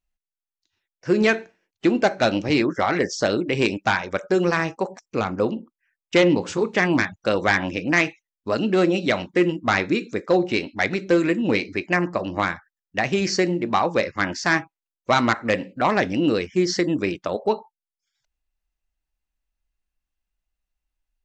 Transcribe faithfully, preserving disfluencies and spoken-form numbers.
Thứ nhất, chúng ta cần phải hiểu rõ lịch sử để hiện tại và tương lai có cách làm đúng. Trên một số trang mạng cờ vàng hiện nay vẫn đưa những dòng tin bài viết về câu chuyện bảy mươi tư lính nguyện Việt Nam Cộng Hòa đã hy sinh để bảo vệ Hoàng Sa và mặc định đó là những người hy sinh vì Tổ quốc.